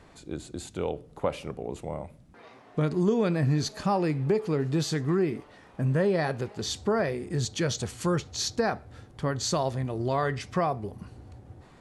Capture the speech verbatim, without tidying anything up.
is, is still questionable as well. But Lewin and his colleague Bickler disagree, and they add that the spray is just a first step towards solving a large problem.